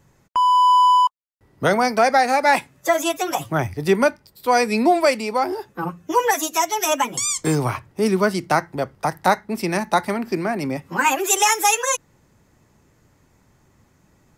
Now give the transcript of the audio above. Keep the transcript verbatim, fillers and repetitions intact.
เบิ่งเบิ่งถอยไปถอยไปเจ้าเสียจังไดไม่ก็จิมัดซอยสิงุ้มไว้ดีบ่ฮะอ๋องุ้มแล้วสิจับจังไดบัดนี้เออว่ะเฮ้ยหรือว่าสิตักแบบตักตักจังซี่นะตักให้มันขึ้นมานี่แหมไม่มันสิแล่นใส่มือ